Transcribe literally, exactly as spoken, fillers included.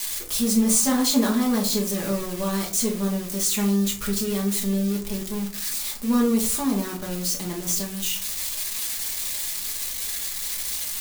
His moustache and eyelashes are all white, said one of the strange, pretty, unfamiliar people, the one with fine elbows and a moustache.